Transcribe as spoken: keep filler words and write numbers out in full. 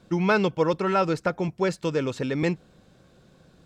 El humano, por otro lado, está compuesto de los elementos